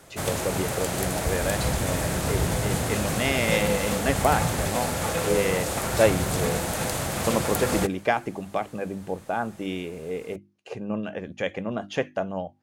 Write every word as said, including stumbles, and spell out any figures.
ci costa dietro dobbiamo avere eh, e, e, non è, non è facile, no? E, sai, sono progetti delicati con partner importanti e, e che, non, cioè, che non accettano